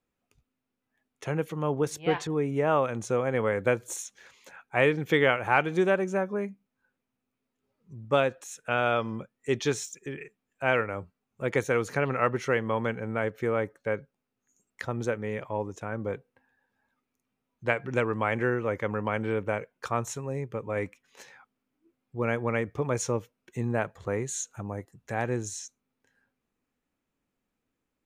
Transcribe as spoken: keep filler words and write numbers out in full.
Turn it from a whisper yeah. to a yell. And so anyway, that's, I didn't figure out how to do that exactly, but um, it just, it, I don't know. Like I said, it was kind of an arbitrary moment, and I feel like that comes at me all the time, but that, that reminder, like I'm reminded of that constantly, but like when I, when I put myself in that place, I'm like, that is,